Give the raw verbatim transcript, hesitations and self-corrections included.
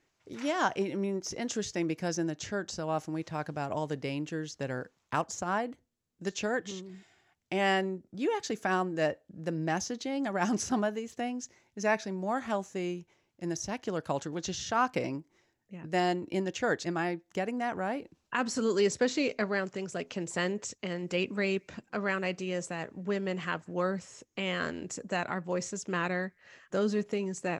Yeah, I I mean, it's interesting because in the church, so often we talk about all the dangers that are outside the church. Mhm. And you actually found that the messaging around some of these things is actually more healthy in the secular culture, which is shocking, Yeah. than in the church. Am I getting that right? Absolutely, especially around things like consent and date rape, around ideas that women have worth and that our voices matter. Those are things that